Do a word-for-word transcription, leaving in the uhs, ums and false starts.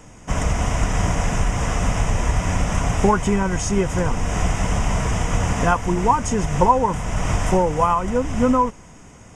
fourteen hundred C F M. Now if we watch this blower for a while, you'll, you'll notice